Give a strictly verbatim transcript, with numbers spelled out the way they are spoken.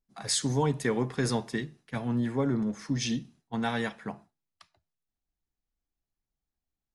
a souvent été représenté car on y voit le mont Fuji en arrière-plan.